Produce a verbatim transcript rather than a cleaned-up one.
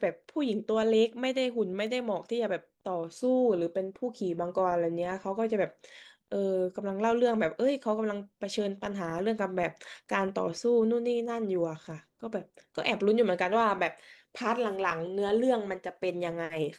แบบผู้หญิงตัวเล็ก ไม่ได้หุ่น ไม่ได้เหมาะที่จะแบบต่อสู้ หรือเป็นผู้ขี่มังกร อะไรเนี้ย เขาก็จะแบบ เอ่อ กำลังเล่าเรื่องแบบ เฮ้ย เขากำลังเผชิญปัญหาเรื่องกับแบบการต่อสู้นู่นนี่นั่นอยู่อะค่ะ ก็แบบ ก็แอบลุ้นอยู่เหมือนกันว่าแบบ พาร์ต หลัง ๆ เนื้อเรื่องมันจะเป็นยังไง